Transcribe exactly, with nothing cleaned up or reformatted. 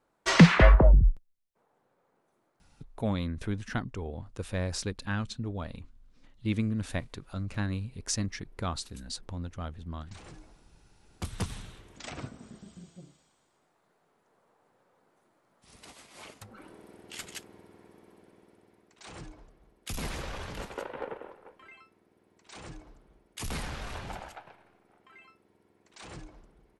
Going through the trapdoor, the fare slipped out and away, leaving an effect of uncanny, eccentric ghastliness upon the driver's mind.